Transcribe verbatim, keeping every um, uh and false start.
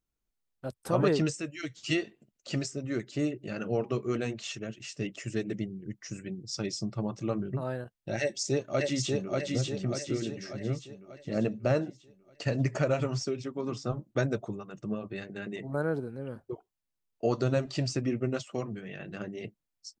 Ya Ama tabii. kimisi de diyor ki kimisi de diyor ki yani orada ölen kişiler işte iki yüz elli bin, üç yüz bin sayısını tam hatırlamıyorum. Aynen. Ya hepsi acı Hepsi içinde acı öldüler. için, Kimisi acı de öyle için, acı düşünüyor. için, acı Yani için, acı ben için, acı kendi için. kararımı söyleyecek olursam ben de kullanırdım abi yani hani Kullanırdın değil mi? o dönem kimse birbirine sormuyor yani hani